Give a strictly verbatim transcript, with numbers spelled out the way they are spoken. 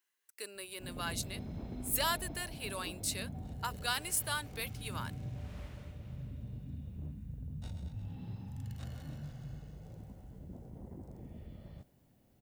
کٕننہٕ یِنہٕ واجنہِ زیادٕ تر ہیرویِن چھِ افغانستان پٮ۪ٹھ یِوان۔